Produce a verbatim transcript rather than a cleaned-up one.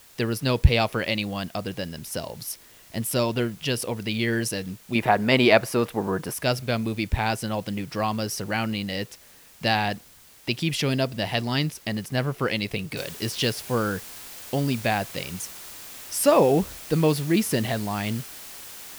there was no payoff for anyone other than themselves. And so they're just over the years, and we've had many episodes where we're discussing about MoviePass and all the new dramas surrounding it, that they keep showing up in the headlines, and it's never for anything good. It's just for only bad things. So, the most recent headline